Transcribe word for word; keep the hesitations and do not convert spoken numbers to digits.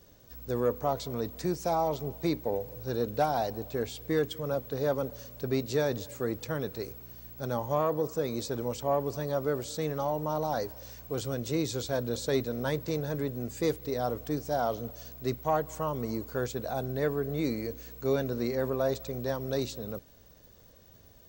There were approximately two thousand people that had died, that their spirits went up to heaven to be judged for eternity. And a horrible thing, he said, the most horrible thing I've ever seen in all my life was when Jesus had to say to nineteen fifty out of two thousand, "Depart from me, you cursed, I never knew you. Go into the everlasting damnation."